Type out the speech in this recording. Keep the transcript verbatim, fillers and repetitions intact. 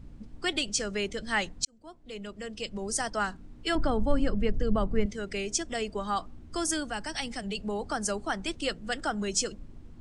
quyết định trở về Thượng Hải, Trung Quốc để nộp đơn kiện bố ra tòa, yêu cầu vô hiệu việc từ bỏ quyền thừa kế trước đây của họ. Cô Dư và các anh khẳng định bố còn giấu khoản tiết kiệm vẫn còn mười triệu.